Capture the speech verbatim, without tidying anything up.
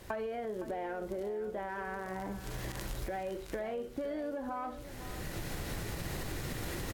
is bound to die. Straight, straight to the hospital.